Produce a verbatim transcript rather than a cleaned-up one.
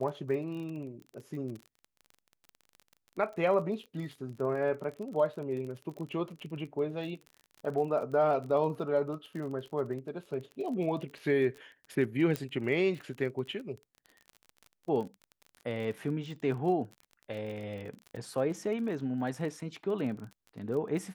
morte bem, assim, na tela, bem explícitas. Então é pra quem gosta mesmo, né? Se tu curtir outro tipo de coisa, aí é bom dar, dar, dar outra olhada de outros filmes, mas, pô, é bem interessante. Tem algum outro que você, que você viu recentemente, que você tenha curtido? Pô, é, filmes de terror, é, é só esse aí mesmo, o mais recente que eu lembro, entendeu? Esse